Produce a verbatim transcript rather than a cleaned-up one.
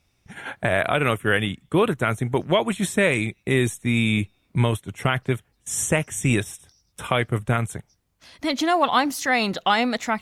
Uh, I don't know if you're any good at dancing, but what would you say is the most attractive, sexiest type of dancing? Now, do you know what? I'm strange. I'm attracted